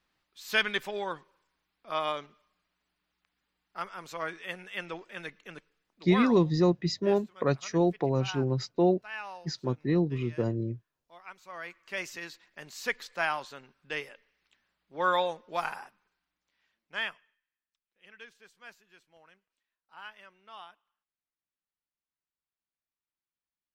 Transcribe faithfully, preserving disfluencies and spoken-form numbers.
seventy-four. Uh, I'm, I'm sorry. In, in the, in the, in the Кириллов взял письмо, прочел, положил на стол и смотрел в ожидании.